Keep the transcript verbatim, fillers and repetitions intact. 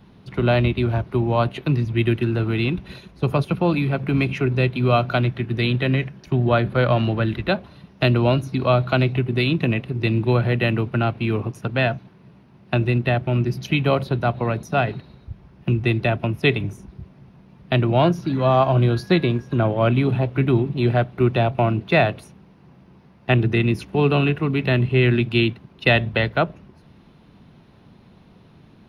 to learn it, you have to watch this video till the very end. So first of all, you have to make sure that you are connected to the internet through Wi-Fi or mobile data. And once you are connected to the internet, then go ahead and open up your WhatsApp app, and then tap on these three dots at the upper right side, and then tap on settings. And once you are on your settings, now all you have to do, you have to tap on chats, and then scroll down a little bit, and here you get chat backup.